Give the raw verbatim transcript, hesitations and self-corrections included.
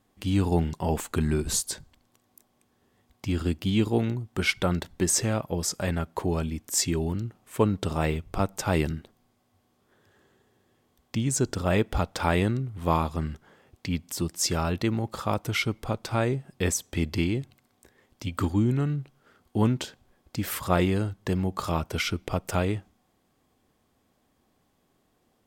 Regierung aufgelöst. Die Regierung bestand bisher aus einer Koalition von drei Parteien. Diese drei Parteien waren die Sozialdemokratische Partei S P D, die Grünen und die Freie Demokratische Partei